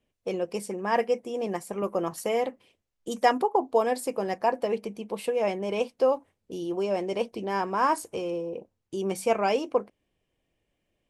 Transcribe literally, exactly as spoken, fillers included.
en lo que es el marketing, en hacerlo conocer y tampoco ponerse con la carta, viste, tipo yo voy a vender esto y voy a vender esto y nada más, eh, y me cierro ahí porque